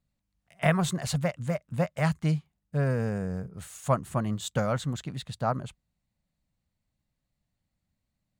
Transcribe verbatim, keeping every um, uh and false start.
Amazon, altså hvad, hvad, hvad er det øh, for, for en størrelse? Måske vi skal starte med at